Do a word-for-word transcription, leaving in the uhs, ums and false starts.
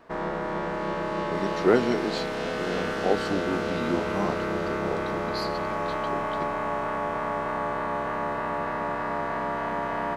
And the treasure is uh, also will be your heart when the autumn is told you.